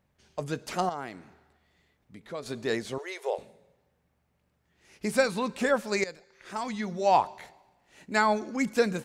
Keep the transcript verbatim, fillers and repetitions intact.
of the time, because the days are evil. He says, look carefully at how you walk. Now, we tend to